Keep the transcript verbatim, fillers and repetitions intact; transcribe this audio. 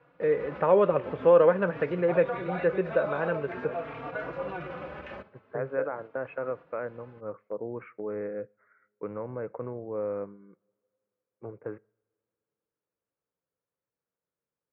آه، تعوض على الخساره، واحنا محتاجين لعيبه جديده تبدا معانا من الصفر. بس عايز انت. لعيبة عندها شغف بقى إن هم ما يخسروش و... وإن هم يكونوا آم، ممتازين.